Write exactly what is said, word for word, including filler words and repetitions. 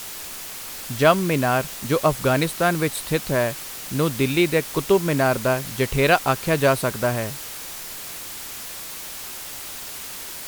ਜਮ ਮੀਨਾਰ, ਜੋ ਅਫ਼ਗ਼ਾਨਿਸਤਾਨ ਵਿੱਚ ਸਥਿਤ ਹੈ, ਨੂੰ ਦਿੱਲੀ ਦੇ ਕੁਤੁਬ ਮੀਨਾਰ ਦਾ ਜਠੇਰਾ ਆਖਿਆ ਜਾ ਸਕਦਾ ਹੈ।